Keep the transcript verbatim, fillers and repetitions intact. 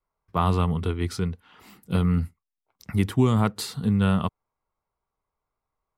sparsam unterwegs sind. Ähm, die Tour hat in der